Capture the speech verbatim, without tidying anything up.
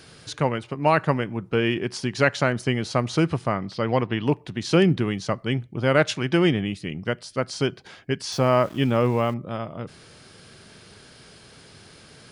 comments, but my comment would be it's the exact same thing as some super funds. They want to be looked to be seen doing something without actually doing anything. That's that's it. It's uh, you know. Um, uh,